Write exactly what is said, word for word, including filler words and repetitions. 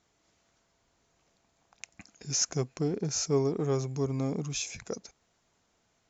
scp sl разбор на русификатор